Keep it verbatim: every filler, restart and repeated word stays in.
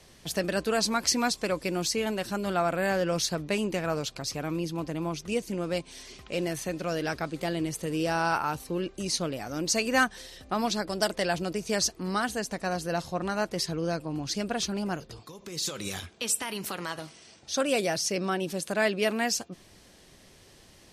Las temperaturas máximas, pero que nos siguen dejando en la barrera de los veinte grados casi. Ahora mismo tenemos diecinueve en el centro de la capital en este día azul y soleado. Enseguida vamos a contarte las noticias más destacadas de la jornada. Te saluda como siempre Sonia Maroto. COPE Soria. Estar informado. Soria ya se manifestará el viernes